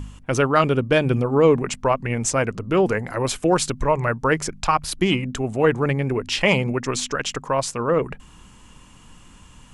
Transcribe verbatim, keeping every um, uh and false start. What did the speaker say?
As I rounded a bend in the road which brought me in sight of the building, I was forced to put on my brakes at top speed to avoid running into a chain which was stretched across the road.